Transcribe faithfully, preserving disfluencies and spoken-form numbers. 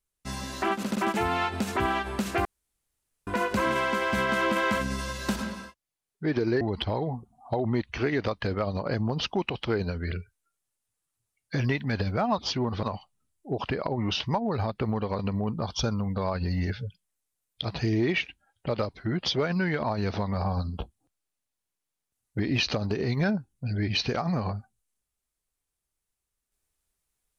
Ved det Leotau har mitgekriegt, dat der Werner en Scooter trainen will. En niet met de Wernerzoen van er, auch de Aulus Maul hat de Mutter an de Mondnachtsendung da gegeven. Dat heescht, dat ab heute zwei neue Eier fangen hand. Wie ist dann de Enge und wie ist de andere?